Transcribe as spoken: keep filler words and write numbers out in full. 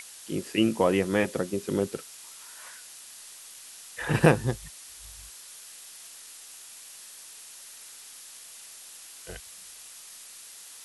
cinco a diez metros, a quince metros.